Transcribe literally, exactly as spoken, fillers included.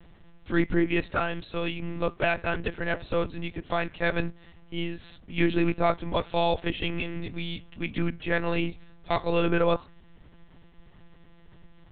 three previous times, so you can look back on different episodes and you can find Kevin. He's usually we talk to him about fall fishing, and we we do generally talk a little bit about